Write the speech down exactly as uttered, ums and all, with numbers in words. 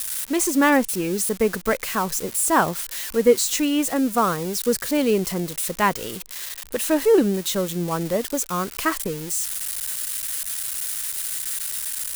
Missus Merrithew's, the big brick house itself, with its trees and vines, was clearly intended for Daddy, but for whom, the children wondered, was Aunt Cathy's?